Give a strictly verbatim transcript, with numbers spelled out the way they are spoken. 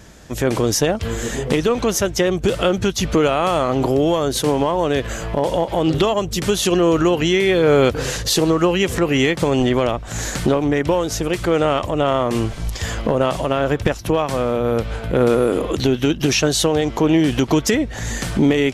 On fait un concert et donc on s'en tient un, peu, un petit peu là. En gros, en ce moment, on, est, on, on dort un petit peu sur nos lauriers, euh, sur nos lauriers fleuris, comme on dit. Voilà. Donc, mais bon, c'est vrai qu'on a, on a, on a, on a un répertoire euh, euh, de, de, de chansons inconnues de côté, mais